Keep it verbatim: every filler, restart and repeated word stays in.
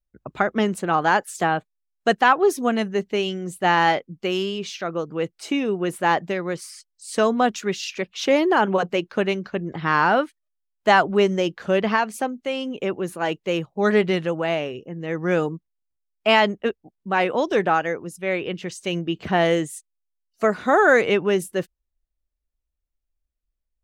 apartments and all that stuff. But that was one of the things that they struggled with too, was that there was so much restriction on what they could and couldn't have, that when they could have something, it was like they hoarded it away in their room. And my older daughter, it was very interesting because for her, it was the